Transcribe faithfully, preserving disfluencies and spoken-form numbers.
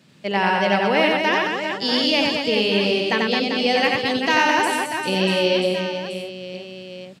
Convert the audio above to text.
de la, de la huerta, y este, también piedras pintadas, eh,